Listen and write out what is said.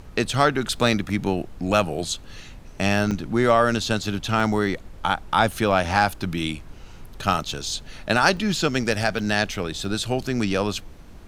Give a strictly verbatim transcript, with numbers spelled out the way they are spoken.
it's hard to explain to people levels, and we are in a sensitive time where I, I feel I have to be conscious. And I do something that happened naturally. So this whole thing with yellow